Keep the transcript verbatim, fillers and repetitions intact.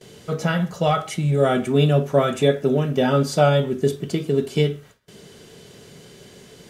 Time clock to your Arduino project. The one downside with this particular kit